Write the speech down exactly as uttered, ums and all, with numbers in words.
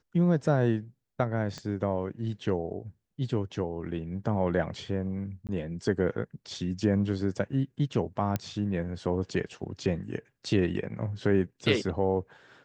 因为在大概是到一九一九九零到两千年这个期间，就是在一一九八七年的时候解除戒严戒严哦，所以这戒时候